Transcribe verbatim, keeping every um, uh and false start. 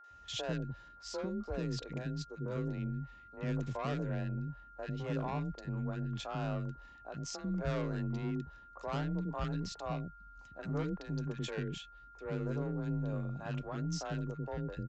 shed so close against the building near the farther end that he had often, when a child, at some peril indeed, climbed upon its top and looked into the church through a little window at one side of the pulpit,